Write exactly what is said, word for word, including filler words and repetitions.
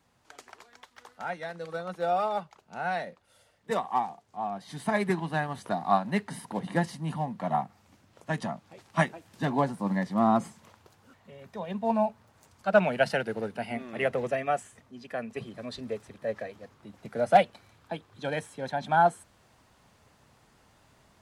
はい、やんでございますよ。はい。では、あ、あ、主催でございました。あ、ネクスコ東日本から。大ちゃん。はい。はい。はい、じゃあ、ご挨拶お願いします。えー、今日遠方の方もいらっしゃるということで、大変ありがとうございます。にじかんぜひ楽しんで釣り大会やっていってください。はい、以上です。よろしくお願いします。